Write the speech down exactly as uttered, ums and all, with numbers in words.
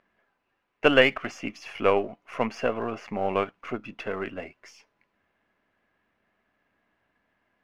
The lake receives flow from several smaller tributary lakes.